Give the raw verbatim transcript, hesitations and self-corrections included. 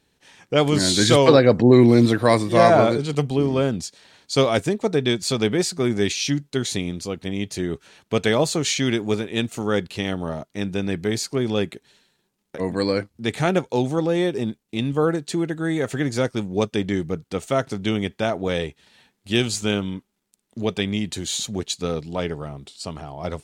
That was yeah, they so, just put like a blue lens across the top yeah, of it. Just a blue lens. So I think what they did, so they basically, they shoot their scenes like they need to, but they also shoot it with an infrared camera. And then they basically like overlay. They kind of overlay it and invert it to a degree. I forget exactly what they do, but the fact of doing it that way gives them what they need to switch the light around somehow. I don't,